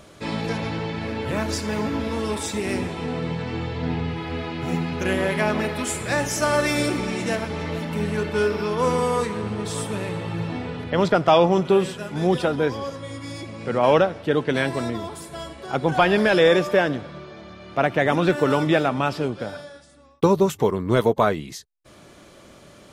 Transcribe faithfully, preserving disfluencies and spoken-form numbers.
Y hazme un nudo ciego, entrégame tus pesadillas, que yo te doy mi sueño. Hemos cantado juntos muchas veces, pero ahora quiero que lean conmigo. Acompáñenme a leer este año, para que hagamos de Colombia la más educada. Todos por un nuevo país.